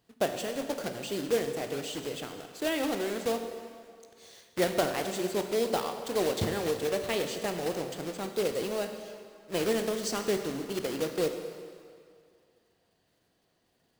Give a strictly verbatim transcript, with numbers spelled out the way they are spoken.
本身就不可能是一个人在这个世界上的。虽然有很多人说人本来就是一座孤岛，这个我承认，我觉得他也是在某种程度上对的，因为每个人都是相对独立的一个个